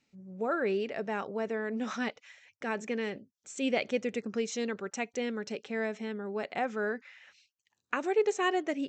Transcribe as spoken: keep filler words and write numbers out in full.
worried about whether or not God's going to see that kid through to completion or protect him or take care of him or whatever, I've already decided that he